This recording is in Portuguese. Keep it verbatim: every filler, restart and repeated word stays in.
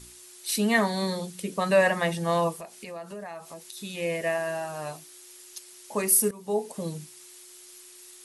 Tinha um que quando eu era mais nova, eu adorava, que era Koisuru Bokun.